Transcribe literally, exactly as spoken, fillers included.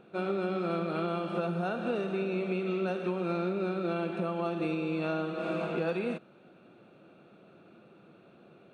فهب لي من لدنك وليا يرث